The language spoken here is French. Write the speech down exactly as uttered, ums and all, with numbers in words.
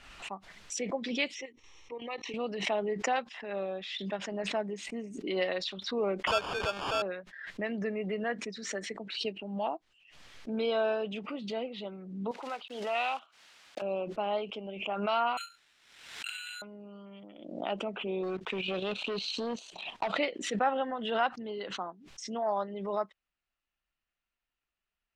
Enfin, c'est compliqué, tu sais, pour moi toujours de faire des tops. Heu, je suis une personne assez indécise et heu, surtout, heu, classer comme ça, heu, même donner des notes et tout, c'est assez compliqué pour moi. Mais heu, du coup, je dirais que j'aime beaucoup Mac Miller, heu, pareil Kendrick Lamar. Hem, attends que que je réfléchisse. Après, c'est pas vraiment du rap, mais enfin, sinon en niveau rap